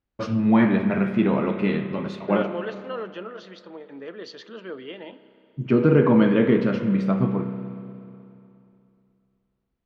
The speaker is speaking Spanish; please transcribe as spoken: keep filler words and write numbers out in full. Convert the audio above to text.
Los muebles, me refiero a lo que, donde se Pero los guarda. muebles no los yo no los he visto muy endebles, es que los veo bien, ¿eh? Yo te recomendaría que echas un vistazo porque